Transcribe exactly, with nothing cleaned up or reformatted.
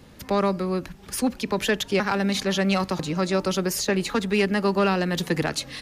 Sporo były słupki, poprzeczki, ale myślę, że nie o to chodzi. Chodzi o to, żeby strzelić choćby jednego gola, ale mecz wygrać.